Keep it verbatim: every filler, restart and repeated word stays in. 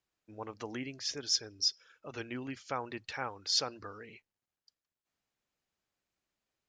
One of the leading citizens of the newly founded town Sunbury.